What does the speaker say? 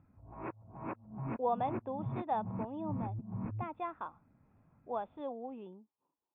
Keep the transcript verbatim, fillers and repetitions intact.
我们读诗的朋友们，大家好，我是吴云。